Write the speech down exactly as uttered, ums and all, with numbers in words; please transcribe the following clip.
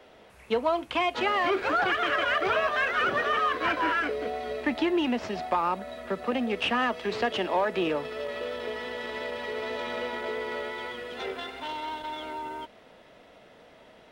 You won't catch up. Forgive me, Missus Bob, for putting your child through such an ordeal.